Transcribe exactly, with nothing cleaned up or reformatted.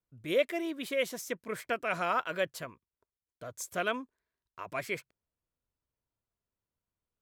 बेकरीविशेषस्य पृष्ठतः अगच्छम्, तत् स्थलम् अपशिष्टम्।